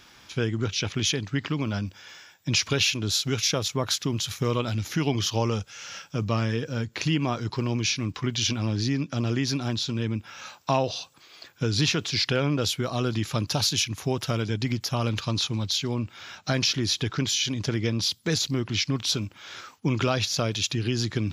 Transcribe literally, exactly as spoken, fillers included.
wirtschaftliche Entwicklung und ein entsprechendes Wirtschaftswachstum zu fördern, eine Führungsrolle äh, bei äh, klimaökonomischen und politischen Analysen, Analysen einzunehmen, auch äh, sicherzustellen, dass wir alle die fantastischen Vorteile der digitalen Transformation, einschließlich der künstlichen Intelligenz, bestmöglich nutzen und gleichzeitig die Risiken